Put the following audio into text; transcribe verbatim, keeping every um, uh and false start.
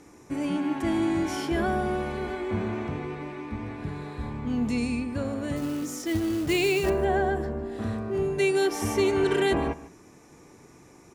Digo encendida, digo sin retorno.